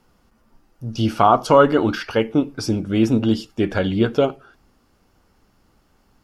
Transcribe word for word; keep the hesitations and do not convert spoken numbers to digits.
Die Fahrzeuge und Strecken sind wesentlich detaillierter.